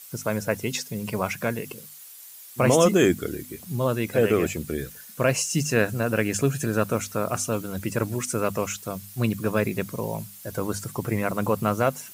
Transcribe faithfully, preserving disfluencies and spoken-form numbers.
Мы с вами соотечественники, ваши коллеги. Прости... Молодые коллеги. Молодые коллеги. Это очень приятно. Простите, да, дорогие слушатели, за то, что, особенно петербуржцы, за то, что мы не поговорили про эту выставку примерно год назад.